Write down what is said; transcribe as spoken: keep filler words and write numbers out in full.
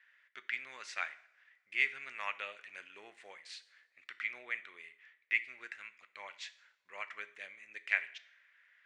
Peppino aside, gave him an order in a low voice, and Peppino went away, taking with him a torch brought with them in the carriage.